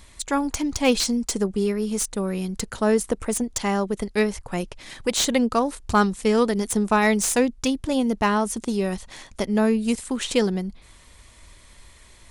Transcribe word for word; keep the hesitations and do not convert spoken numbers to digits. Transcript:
Strong temptation to the weary historian to close the present tale with an earthquake, which should engulf Plumfield and its environs so deeply in the bowels of the earth that no youthful Schliemann